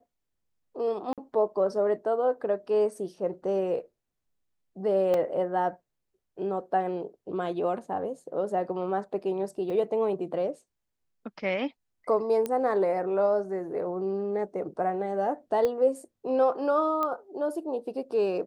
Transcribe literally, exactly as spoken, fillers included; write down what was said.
Un, un poco, sobre todo creo que si gente de edad no tan mayor, ¿sabes? O sea, como más pequeños que yo, yo tengo veintitrés, Ok. comienzan a leerlos desde una temprana edad, tal vez no, no, no significa que